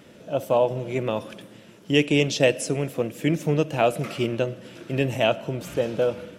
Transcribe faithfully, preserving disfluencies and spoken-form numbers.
Erfahrungen gemacht. Hier gehen Schätzungen von fünfhunderttausend Kindern in den Herkunftsländern